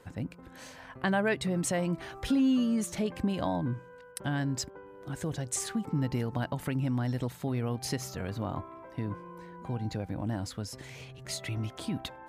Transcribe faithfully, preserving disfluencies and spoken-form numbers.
I think. And I wrote to him saying, please take me on. And I thought I'd sweeten the deal by offering him my little four-year-old sister as well, who, according to everyone else, was extremely cute.